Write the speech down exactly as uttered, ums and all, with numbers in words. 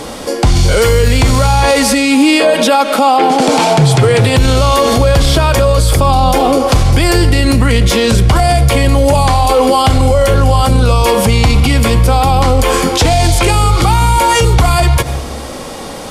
Early rising, hear Jah call, spreading love where shadows fall, building bridges, breaking wall. One world, one love, He give it all.